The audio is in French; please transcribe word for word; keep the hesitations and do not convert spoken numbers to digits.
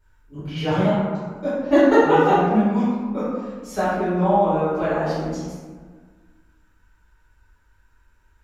N'oblige à rien. Non plus. Simplement, heu, voilà, je me dis